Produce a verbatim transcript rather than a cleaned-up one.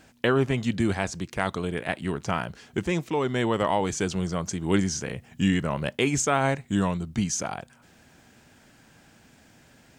Everything you do has to be calculated at your time. The thing Floyd Mayweather always says when he's on T V, what does he say? You're either on the A side, or you're on the B side.